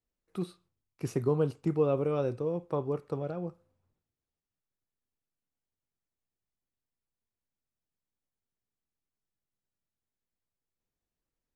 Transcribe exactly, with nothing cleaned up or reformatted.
cactus que se come el tipo de prueba de todos para poder tomar agua.